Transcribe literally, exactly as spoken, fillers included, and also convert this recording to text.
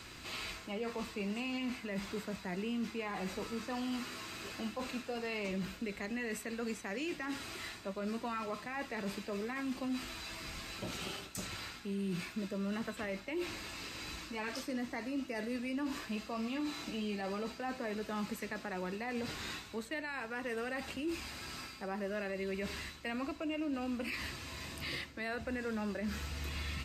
Ya yo cociné, la estufa está limpia. Eso, hice un, un poquito de, de carne de cerdo guisadita. Lo comimos con aguacate, arrocito blanco. Y me tomé una taza de té. Ya la cocina está limpia. Luis vino y comió y lavó los platos. Ahí lo tengo que secar para guardarlo. Puse la barredora aquí. La barredora, le digo yo. Tenemos que ponerle un nombre. Me voy a poner un nombre.